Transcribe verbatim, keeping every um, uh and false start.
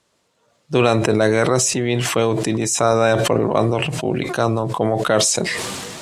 Durante la Guerra Civil fue utilizada por el bando republicano como cárcel.